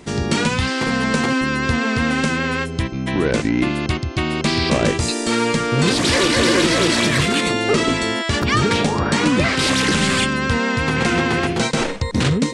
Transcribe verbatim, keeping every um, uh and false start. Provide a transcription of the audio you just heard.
Ready. Fight.